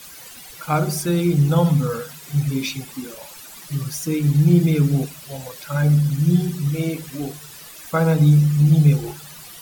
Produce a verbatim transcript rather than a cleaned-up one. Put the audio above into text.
How to say number in Haitian Creole. You will say numéro. One more time, numéro. Finally, numéro.